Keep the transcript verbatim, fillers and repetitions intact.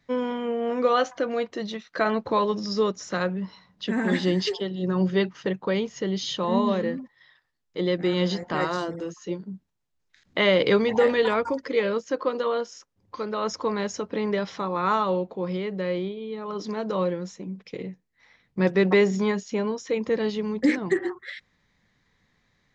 Hum, não gosta muito de ficar no colo dos outros, sabe? Tipo, Ah, gente que ele não vê com frequência, ele chora, uhum. ele é bem Ai, agitado, tadinho. assim. É, eu me dou melhor com criança quando elas, quando elas começam a aprender a falar ou correr, daí elas me adoram, assim, porque. Mas bebezinha assim eu não sei interagir muito, não.